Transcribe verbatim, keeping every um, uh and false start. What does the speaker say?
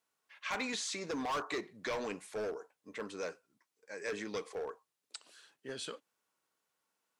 How do you see the market going forward in terms of that as you look forward? Yeah, so